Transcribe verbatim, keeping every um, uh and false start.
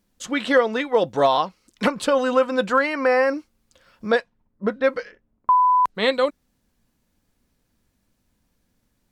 This week here on Elite World, brah. I'm totally living the dream, man. Man, but, but, man, don't...